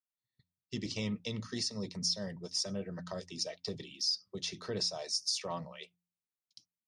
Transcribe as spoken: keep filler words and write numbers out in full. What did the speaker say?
He became increasingly concerned with Senator McCarthy's activities, which he criticized strongly.